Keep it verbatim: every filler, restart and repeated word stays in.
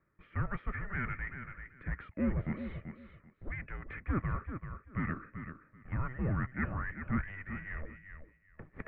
Service of humanity takes all of us. We do together better. Learn more at emory dot e d u.